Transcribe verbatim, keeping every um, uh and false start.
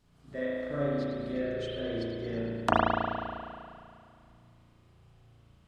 That praise together stays together.